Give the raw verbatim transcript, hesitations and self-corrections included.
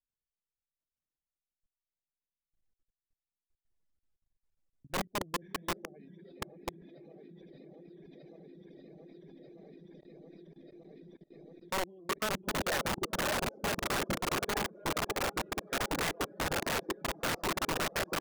बिल्कुल, बिल्कुल, ये तो है ही।